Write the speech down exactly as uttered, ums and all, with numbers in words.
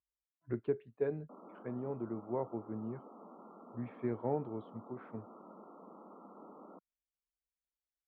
Le capitaine, craignant de le voir revenir, lui fait rendre son cochon.